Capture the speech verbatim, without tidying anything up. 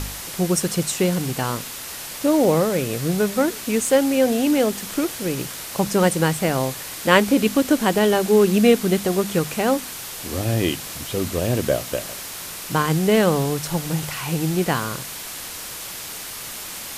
보고서 제출해야 합니다. Don't worry. Remember? You sent me an email to proofread. 걱정하지 마세요. 나한테 리포터 봐달라고 이메일 보냈던 거 기억해요? Right. I'm so glad about that. 맞네요. 정말 다행입니다.